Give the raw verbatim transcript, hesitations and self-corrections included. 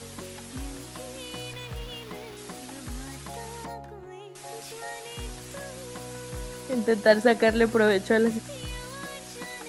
Intentar sacarle provecho a la situación.